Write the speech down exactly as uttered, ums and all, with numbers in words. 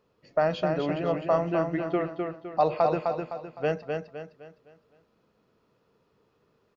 expansion, the original founder, Victor Al-Hadif, went, went, went, went, went.